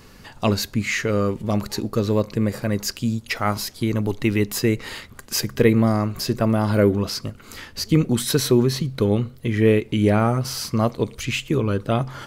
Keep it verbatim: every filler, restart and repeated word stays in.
ale spíš vám chci ukazovat ty mechanické části nebo ty věci, se kterými si tam já hraju vlastně. S tím úzce souvisí to, že já snad od příštího léta